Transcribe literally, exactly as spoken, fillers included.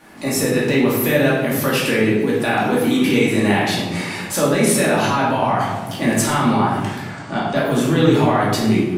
and said that they were fed up and frustrated with, uh, with E P A's inaction. So they set a high bar and a timeline uh, that was really hard to meet.